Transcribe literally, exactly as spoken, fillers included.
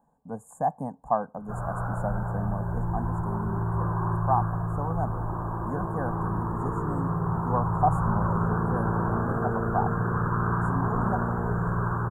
The second part of this S P seven framework is understanding your character's problem. So remember, your character, you're positioning your customer as your character and make up a problem. So you really have to